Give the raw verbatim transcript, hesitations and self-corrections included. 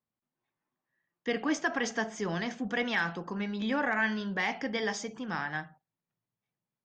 Per questa prestazione fu premiato come miglior running back della settimana.